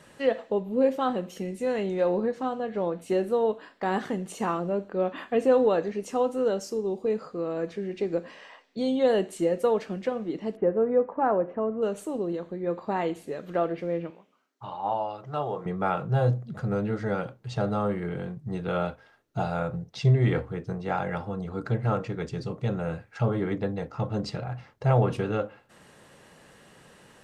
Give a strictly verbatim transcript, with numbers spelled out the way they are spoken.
是我不会放很平静的音乐，我会放那种节奏感很强的歌，而且我就是敲字的速度会和就是这个音乐的节奏成正比，它节奏越快，我敲字的速度也会越快一些，不知道这是为什么。哦，那我明白了，那可能就是相当于你的呃心率也会增加，然后你会跟上这个节奏，变得稍微有一点点亢奋起来。但是我觉得